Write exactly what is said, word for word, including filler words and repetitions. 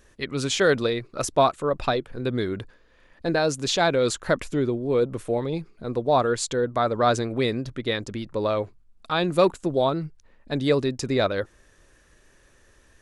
It was assuredly a spot for a pipe and a mood, and as the shadows crept through the wood before me, and the water stirred by the rising wind began to beat below, I invoked the one and yielded to the other.